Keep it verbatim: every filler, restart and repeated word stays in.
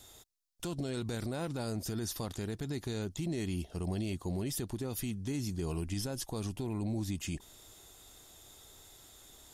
Tot Noel Bernard a înțeles foarte repede că tinerii României comuniste puteau fi dezideologizați cu ajutorul muzicii.